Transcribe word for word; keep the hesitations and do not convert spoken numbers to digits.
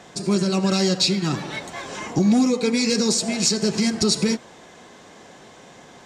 Después de la muralla china, un muro que mide dos mil setecientos veinte